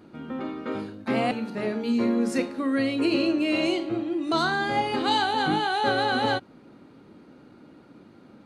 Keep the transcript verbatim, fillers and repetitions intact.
And their music ringing in my heart.